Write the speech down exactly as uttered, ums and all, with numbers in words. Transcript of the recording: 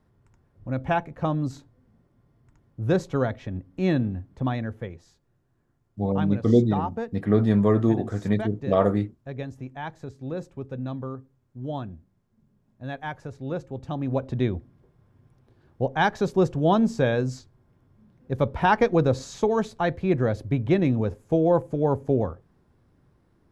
When a packet comes this direction in to my interface, I'm going to stop it and inspect it against the access list with the number one. And that access list will tell me what to do. Well, access list one says if a packet with a source I P address beginning with four four four,